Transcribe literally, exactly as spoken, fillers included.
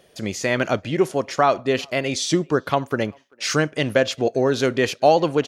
sesame salmon, a beautiful trout dish, and a super comforting shrimp and vegetable orzo dish, all of which